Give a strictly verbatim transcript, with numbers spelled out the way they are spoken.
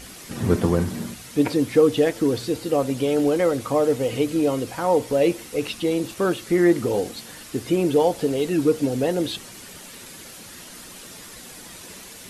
with the win. Vincent Trocheck, who assisted on the game winner, and Carter Verhage on the power play, exchanged first period goals. The teams alternated with momentum